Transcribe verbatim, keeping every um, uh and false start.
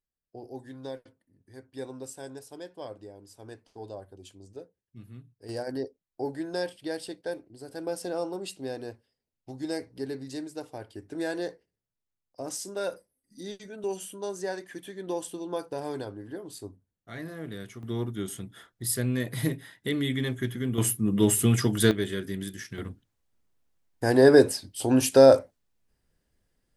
O, o günler hep yanımda senle Samet vardı yani. Samet de o da arkadaşımızdı. Hı hı. E yani o günler gerçekten zaten ben seni anlamıştım yani. Bugüne gelebileceğimizi de fark ettim. Yani aslında iyi gün dostundan ziyade kötü gün dostu bulmak daha önemli biliyor musun? Aynen öyle ya. Çok doğru diyorsun. Biz seninle hem iyi gün hem kötü gün dostluğunu, dostluğunu çok güzel becerdiğimizi düşünüyorum. Yani evet sonuçta